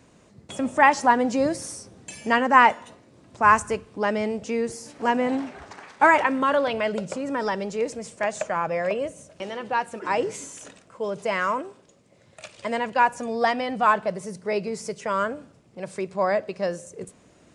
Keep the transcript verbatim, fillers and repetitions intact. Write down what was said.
Some fresh lemon juice. None of that plastic lemon juice, lemon. All right, I'm muddling my lychees, my lemon juice, my fresh strawberries. And then I've got some ice, cool it down. And then I've got some lemon vodka. This is Grey Goose Citron. I'm gonna free pour it because it's